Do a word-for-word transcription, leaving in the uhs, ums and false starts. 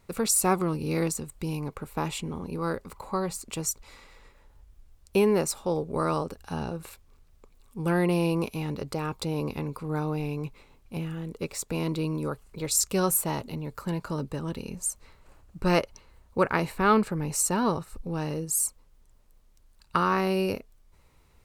the first several years of being a professional, you are, of course, just in this whole world of learning and adapting and growing and expanding your, your skill set and your clinical abilities. But what I found for myself was I